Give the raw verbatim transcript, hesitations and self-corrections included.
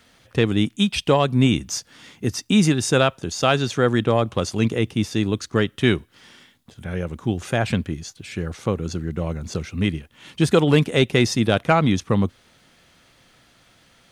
activity each dog needs. It's easy to set up. There's sizes for every dog, plus Link A K C looks great too. So now you have a cool fashion piece to share photos of your dog on social media. Just go to link A K C dot com, use promo